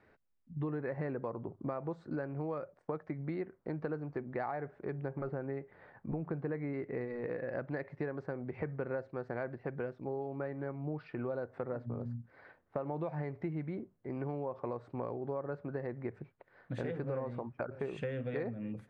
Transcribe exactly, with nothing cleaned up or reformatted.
دول الاهالي برضو بقى. بص، لان هو في وقت كبير انت لازم تبقى عارف ابنك مثلا ايه. ممكن تلاقي آه، ابناء كتيره مثلا بيحب الرسم، مثلا عيال بتحب الرسم وما ينموش الولد في الرسم مثلا. فالموضوع هينتهي بيه ان هو خلاص موضوع الرسم ده هيتقفل، انا لان يعني شايف في بقى دراسه ايه ومش عارف ايه. شايف بقى ان ايه.